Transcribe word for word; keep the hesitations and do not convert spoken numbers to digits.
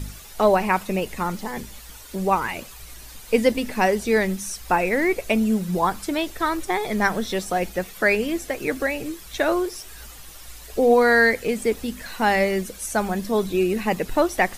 oh, I have to make content. Why? Is it because you're inspired and you want to make content and that was just like the phrase that your brain chose? Or is it because someone told you you had to post X